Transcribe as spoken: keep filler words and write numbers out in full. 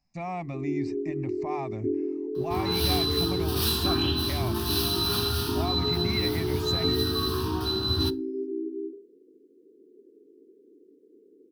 Son believes in the Father, why you gotta come up with something else? Why would you need an intercession?